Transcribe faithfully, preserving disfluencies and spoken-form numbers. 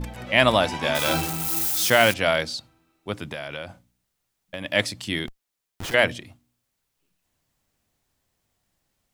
analyze the data, strategize with the data, and execute strategy.